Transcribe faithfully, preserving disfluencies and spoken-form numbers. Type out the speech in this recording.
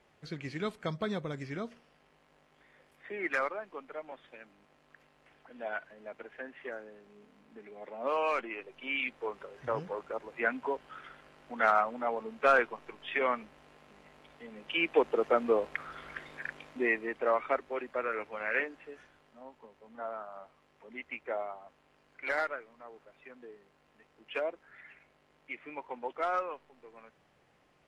¿Es el Kicillof? ¿Campaña para Kicillof? Sí, la verdad encontramos en, en, la, en la presencia del, del gobernador y del equipo, encabezado uh-huh. por Carlos Bianco, una, una voluntad de construcción en equipo, tratando de, de trabajar por y para los bonaerenses, ¿no? con, con una política clara, con una vocación de, de escuchar, y fuimos convocados junto con